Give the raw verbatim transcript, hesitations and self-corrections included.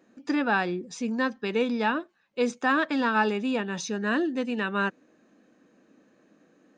El treball signat per ella està en la Galeria Nacional de Dinamarca.